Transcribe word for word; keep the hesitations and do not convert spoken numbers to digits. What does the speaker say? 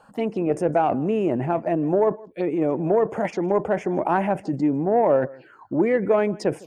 thinking it's about me and how and more, you know, more pressure, more pressure, more. I have to do more. We're going to